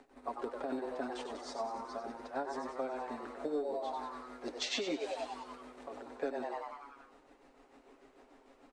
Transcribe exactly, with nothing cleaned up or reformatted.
of the penitential songs, and it has in fact been called the chief of the penitential